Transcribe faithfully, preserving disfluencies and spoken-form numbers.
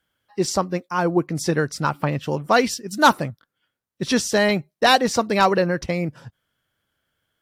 is something I would consider. It's not financial advice. It's nothing. It's just saying that is something I would entertain.